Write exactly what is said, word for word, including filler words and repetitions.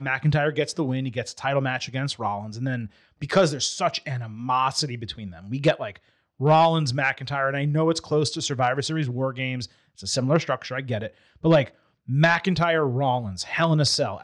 McIntyre gets the win. He gets a title match against Rollins. And then because there's such animosity between them, we get like Rollins, McIntyre. And I know it's close to Survivor Series War Games. It's a similar structure. I get it. But like McIntyre, Rollins, Hell in a Cell,